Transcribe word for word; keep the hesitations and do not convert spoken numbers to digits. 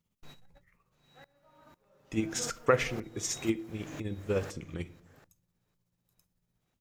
The expression escaped me inadvertently.